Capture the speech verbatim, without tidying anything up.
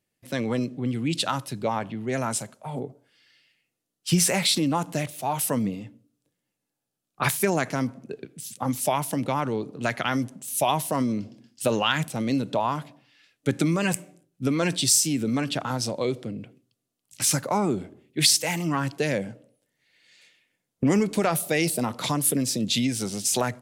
thing. When, when you reach out to God, you realize like, oh, he's actually not that far from me. I feel like I'm, I'm far from God, or like I'm far from the light, I'm in the dark. But the minute, the minute you see, the minute your eyes are opened, it's like, oh, you're standing right there. And when we put our faith and our confidence in Jesus, it's like